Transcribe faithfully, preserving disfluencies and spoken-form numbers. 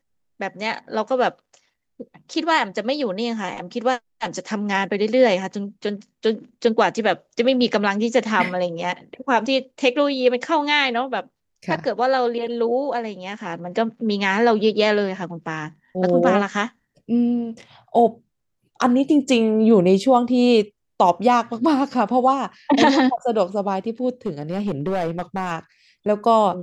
แบบเนี้ยเราก็แบบคิดว่าแอมจะไม่อยู่นี่ค่ะแอมคิดว่าแอมจะทำงานไปเรื่อยๆค่ะจนจนจนจนกว่าที่แบบจะไม่มีกำลังที่จะทำอะไรเงี้ยด้วยความที่เทคโนโลยีมันเข้าง่ายเนาะแบบถ้าเกิดค่ะว่าเราเรียนรู้อะไรเงี้ยค่ะมันก็มีงานให้เราเยอะแยะเลยค่ะคุณปาโอ้แล้วคุณปาล่ะคะอืมโอบอันนี้จริงๆอยู่ในช่วงที่ตอบยากมากๆค่ะเพราะว่าไอ้เรื่องความสะดวกสบายที่พูดถึงอันเนี้ยเห็นด้วยมากๆแล้วก็